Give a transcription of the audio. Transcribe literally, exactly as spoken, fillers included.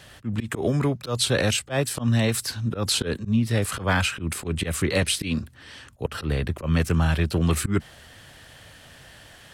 Publieke omroep dat ze er spijt van heeft dat ze niet heeft gewaarschuwd voor Jeffrey Epstein. Kort geleden kwam Mette-Marit onder vuur.